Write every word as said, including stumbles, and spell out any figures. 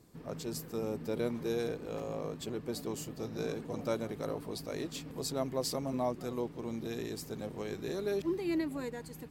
Acest teren de uh, cele peste o sută de containere care au fost aici. O să le amplasăm în alte locuri unde este nevoie de ele. Unde e nevoie de aceste